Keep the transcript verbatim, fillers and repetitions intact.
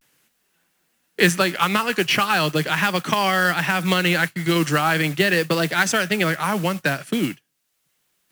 It's like, I'm not like a child. Like I have a car, I have money, I could go drive and get it. But like I started thinking like, I want that food.